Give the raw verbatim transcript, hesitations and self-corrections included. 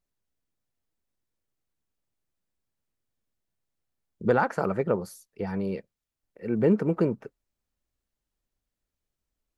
بالعكس على فكرة، بس يعني البنت ممكن ت...